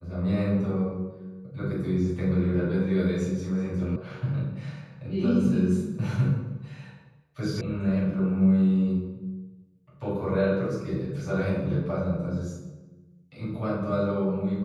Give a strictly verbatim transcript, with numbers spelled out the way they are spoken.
Pensamiento, lo que tú dices, tengo libre albedrío de decir si me siento lo Sí. Entonces, pues, un ejemplo muy poco real, pero es que, pues, a la gente le pasa. Entonces, en cuanto a lo muy